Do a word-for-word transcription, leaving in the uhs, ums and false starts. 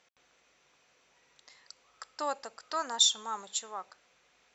кто то кто наша мама чувак